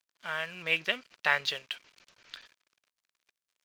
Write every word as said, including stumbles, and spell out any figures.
and make them tangent.